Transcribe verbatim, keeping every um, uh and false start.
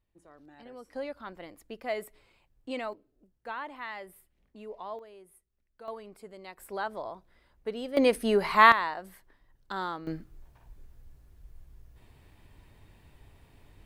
And it will kill your confidence because, you know, God has you always going to the next level. But even if you have, um,